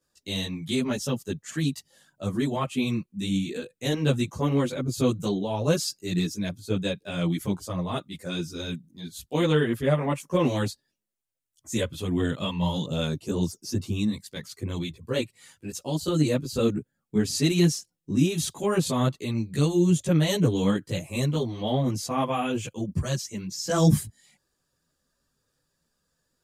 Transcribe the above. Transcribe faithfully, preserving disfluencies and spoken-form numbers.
and gave myself the treat of rewatching the uh, end of the Clone Wars episode, The Lawless. It is an episode that uh, we focus on a lot because, uh, spoiler, if you haven't watched the Clone Wars, it's the episode where uh, Maul uh, kills Satine and expects Kenobi to break. But it's also the episode where Sidious leaves Coruscant and goes to Mandalore to handle Maul and Savage Opress himself.